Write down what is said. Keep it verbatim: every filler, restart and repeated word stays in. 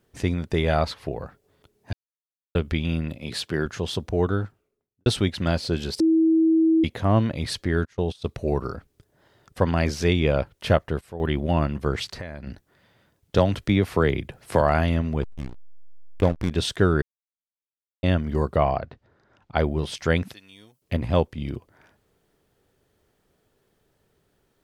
thing that they ask for. Of being a spiritual supporter, this week's message is to become a spiritual supporter. From Isaiah chapter forty-one, verse ten. Don't be afraid, for I am with you. Don't be discouraged. I am your God. I will strengthen you and help you.